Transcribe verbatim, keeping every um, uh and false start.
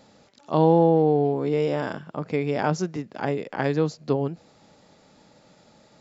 Oh, yeah, yeah. Okay, okay. I also did. I I just don't.